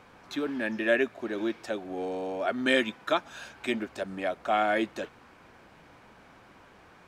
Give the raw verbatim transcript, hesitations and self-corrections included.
tio nandira kure wetagwo America kendo tamyaka ita